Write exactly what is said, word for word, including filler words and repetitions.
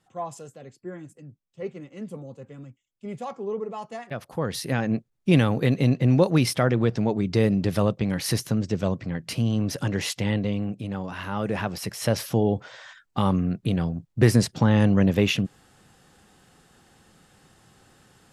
processed that experience and taken it into multifamily. Can you talk a little bit about that? Yeah, of course. Yeah. And, you know, in, in, in what we started with and what we did in developing our systems, developing our teams, understanding, you know, how to have a successful, um, you know, business plan, renovation